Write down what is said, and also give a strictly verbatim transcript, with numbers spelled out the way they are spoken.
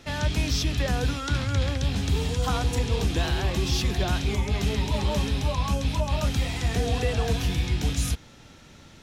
何してる果てのない支配俺の気